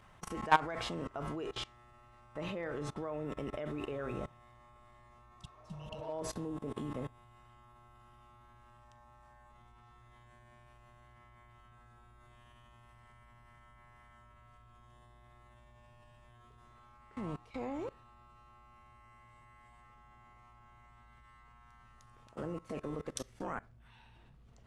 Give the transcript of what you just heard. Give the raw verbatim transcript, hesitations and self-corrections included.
the direction of which the hair is growing in every area to make it all smooth and even. Okay. Let me take a look at the front.